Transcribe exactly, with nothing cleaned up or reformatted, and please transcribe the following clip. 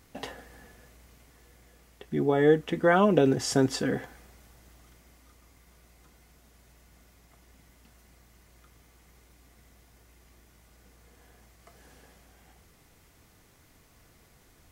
to be wired to ground on this sensor.